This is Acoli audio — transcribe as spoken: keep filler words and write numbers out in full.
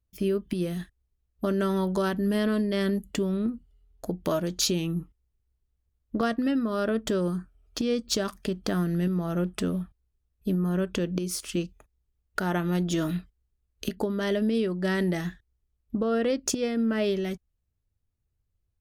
Ethiopia onongo got meno nen tung kupoto ceng. Got me Moroto tye cok ki taun me Moroto i Moroto District, Karamojong. I kumalo me Uganda bore tye mail